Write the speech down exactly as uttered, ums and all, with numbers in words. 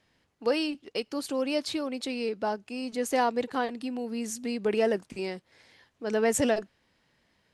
वही, एक तो स्टोरी अच्छी होनी चाहिए, बाकी जैसे आमिर खान की मूवीज भी बढ़िया लगती हैं। मतलब ऐसे लगता